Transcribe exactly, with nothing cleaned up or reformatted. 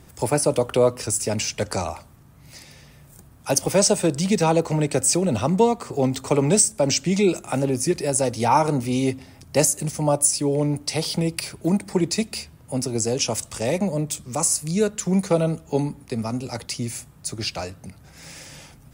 Professor Doktor Christian Stöcker. Als Professor für digitale Kommunikation in Hamburg und Kolumnist beim Spiegel analysiert er seit Jahren, wie Desinformation, Technik und Politik unsere Gesellschaft prägen und was wir tun können, um den Wandel aktiv zu gestalten.